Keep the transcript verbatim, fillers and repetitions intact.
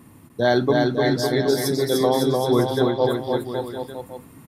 The album ends with a sing-along version of